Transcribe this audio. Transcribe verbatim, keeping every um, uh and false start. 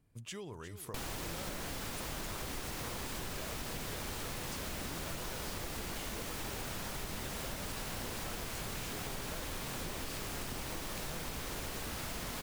Jewelry from